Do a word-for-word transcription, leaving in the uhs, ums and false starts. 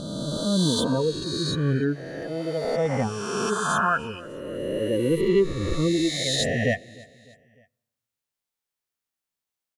Uh, smell it cylinder, hold it upside down, smartly. Then lift it and pound it against the deck.